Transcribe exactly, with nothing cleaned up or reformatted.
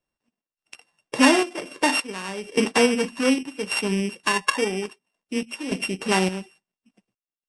Players that specialize in over three positions are called utility players.